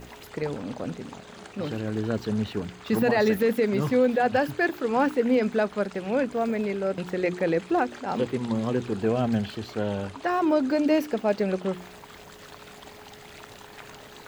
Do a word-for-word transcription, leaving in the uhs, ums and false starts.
scriu în continuare. Nu. Să realizați emisiuni. Și frumoase. Să realizezi emisiuni, da, dar sper frumoase, mie îmi plac foarte mult, oamenilor înțeleg că le plac. Da. Să fim alături de oameni și să... Da, mă gândesc că facem lucruri